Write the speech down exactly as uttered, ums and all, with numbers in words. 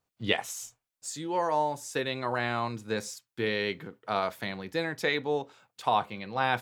Yes. So you are all sitting around this big uh, family dinner table, talking and laughing.